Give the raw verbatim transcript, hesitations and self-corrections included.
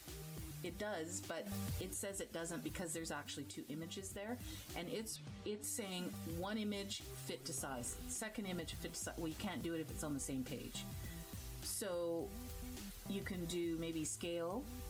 It does, but it says it doesn't because there's actually two images there, and it's it's saying one image fit to size, second image fit to size. Well, you can't do it if it's on the same page. So you can do maybe scale